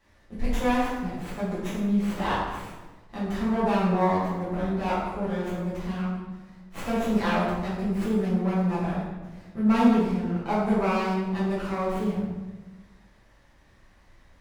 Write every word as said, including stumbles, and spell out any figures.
The picturesqueness of the chimney steps and tumble-down walls of the burned-out quarters of the town, stretching out and concealing one another, reminded him of the Rhine and the Colosseum.